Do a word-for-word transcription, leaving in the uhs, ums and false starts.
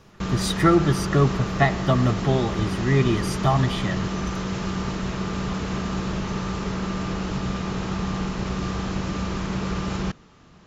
The stroboscope effect on the ball is really astonishing.